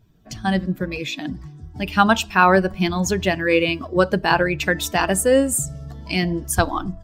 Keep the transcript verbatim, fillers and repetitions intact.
ton of information, like how much power the panels are generating, what the battery charge status is, and so on.